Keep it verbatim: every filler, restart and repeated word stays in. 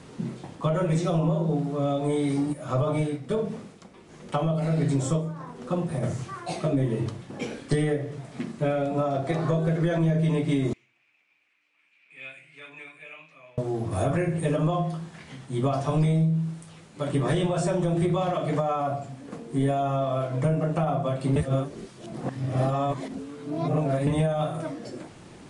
Kadang di sini mau ngi habagi tu, tambah kadang di sini sok compare, kembali. Jadi ngah ket bok ket biang ya kini ki. Ya, yang ni elam hybrid elam bok iba thang ni, bagi bahaya macam jom kibar, kibar ya dan benda bagi ni. Orang ini ya